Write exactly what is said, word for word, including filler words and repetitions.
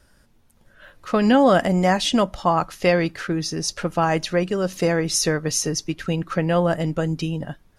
Cronulla and National Park Ferry Cruises provides regular ferry services between Cronulla and Bundeena.